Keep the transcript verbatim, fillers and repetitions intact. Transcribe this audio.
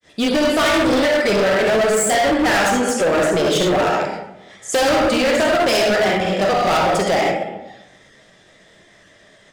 You can find Lunar Creamer in over seven thousand stores nationwide. So do yourself a favor and pick up a bottle today.